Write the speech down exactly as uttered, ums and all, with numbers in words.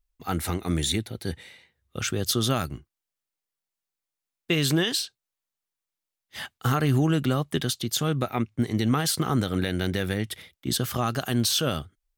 am Anfang amüsiert hatte, war schwer zu sagen. »Business?« Harry Hole glaubte, dass die Zollbeamten in den meisten anderen Ländern der Welt dieser Frage einen Sir